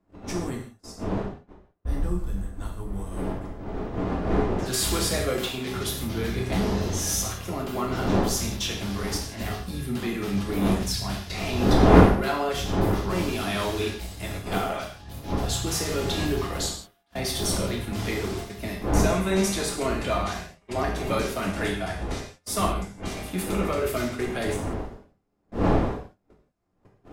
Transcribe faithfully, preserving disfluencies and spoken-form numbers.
Join us and open another world. The Swiss Avo Tender Crispin Burger family is succulent one hundred percent chicken breast and our even better ingredients like tangy tomato relish, creamy aioli, and avocado. The Swiss Avo Tender Crisp tastes just got even better with the king. Some things just won't die, like your Vodafone prepaid. So, if you've got a Vodafone prepaid